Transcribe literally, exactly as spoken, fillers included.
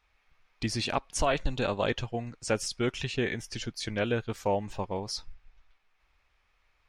Die sich abzeichnende Erweiterung setzt wirkliche institutionelle Reformen voraus.